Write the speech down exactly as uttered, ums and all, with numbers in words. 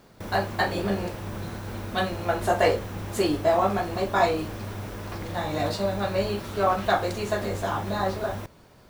อันอันนี้มันมันมันสเตจสี่แปลว่ามันไม่ไปไหนแล้วใช่ไหมมันไม่ย้อนกลับไปที่สเตจสามได้ใช่ไหม